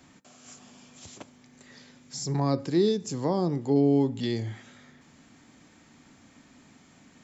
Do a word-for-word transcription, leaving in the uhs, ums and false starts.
смотреть ван гоги